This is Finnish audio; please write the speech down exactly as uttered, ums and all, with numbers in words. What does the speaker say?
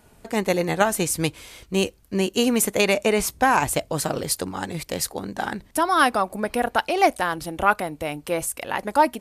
rakenteellinen rasismi, niin, niin ihmiset ei edes pääse osallistumaan yhteiskuntaan. Samaan aikaan, kun me kerta eletään sen rakenteen keskellä, että me kaikki